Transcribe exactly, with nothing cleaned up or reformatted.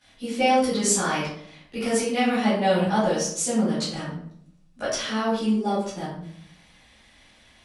He failed to decide, because he never had known others similar to them. But how he loved them!